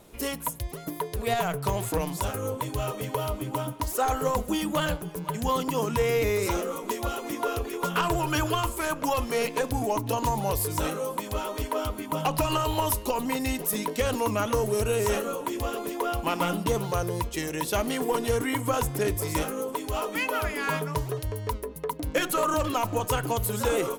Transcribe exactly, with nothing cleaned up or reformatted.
That's where I come from. Sorrow we wa we wa we wa. Sorrow we wa. You want your lay. Sorrow we wa we wa we wa. I will me one febo me ebu autonomous. Sorrow we wa we wa we wa. Autonomous community keno na lo were. Sorrow we wa we wa. Manande manu chere shami wonye River State. Sorrow we wa we wa we wa. Ito rom na Port Harcourt today.